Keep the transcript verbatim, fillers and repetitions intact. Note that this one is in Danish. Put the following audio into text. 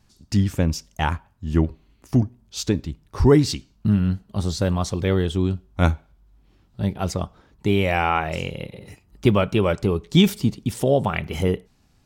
defense er jo fuldstændig crazy. Mm. Og så sad Marcel Darius ude. Ja. Altså, det er... Det var, det, var, det var giftigt i forvejen. Det havde